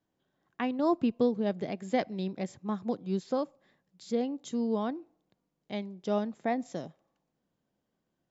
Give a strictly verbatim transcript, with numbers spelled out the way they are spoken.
I know people who have the exact name as Mahmood Yusof Zeng Shouyin and John Fraser